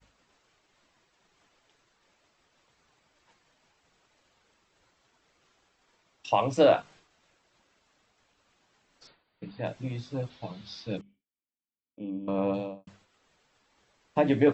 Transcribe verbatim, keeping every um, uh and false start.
黄色，等一下，绿色、黄色，呃，它有没有